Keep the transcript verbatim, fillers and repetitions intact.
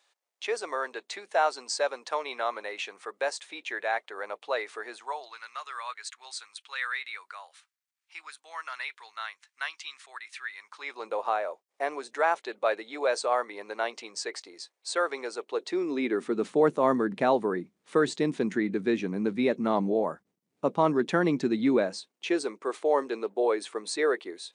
Chisholm earned a two thousand seven Tony nomination for Best Featured Actor in a Play for his role in Another August Wilson's play Radio Golf. He was born on April ninth, nineteen forty-three in Cleveland, Ohio, and was drafted by the U S Army in the nineteen sixties, serving as a platoon leader for the fourth Armored Cavalry, first Infantry Division in the Vietnam War. Upon returning to the U S, Chisholm performed in The Boys from Syracuse,